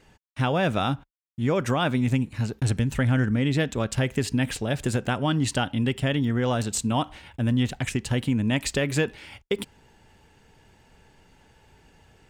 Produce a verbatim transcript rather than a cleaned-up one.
However, you're driving, you think, has, has it been three hundred meters yet? Do I take this next left? Is it that one? You start indicating, you realize it's not, and then you're actually taking the next exit. It